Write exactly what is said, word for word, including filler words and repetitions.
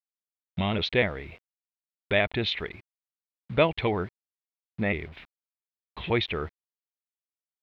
monastery, baptistry, bell tower, nave, cloister.